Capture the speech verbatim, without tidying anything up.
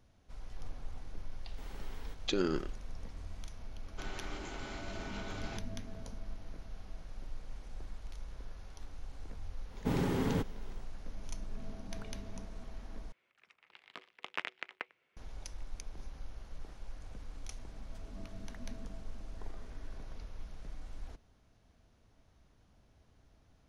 Dun.